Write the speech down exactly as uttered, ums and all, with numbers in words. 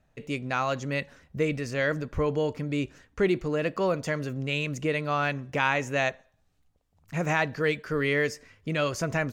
the acknowledgement they deserve. The Pro Bowl can be pretty political in terms of names getting on guys that have had great careers. You know, sometimes